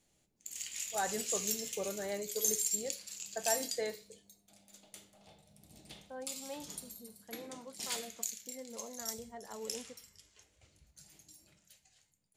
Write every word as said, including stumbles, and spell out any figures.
وقاعدين فاضيين من كورونا يعني شغل كتير، فتعالي نسافر. طيب ماشي، خلينا نبص على التفاصيل اللي قلنا عليها الاول. انت